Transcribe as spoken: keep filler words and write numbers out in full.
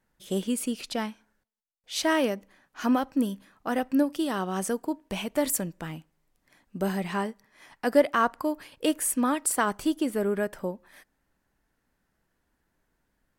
یہی سیکھ جائیں۔ شاید ہم اپنی اور اپنوں کی آوازوں کو بہتر سن پائیں۔ بہرحال اگر آپ کو ایک اسمارٹ ساتھی کی ضرورت ہو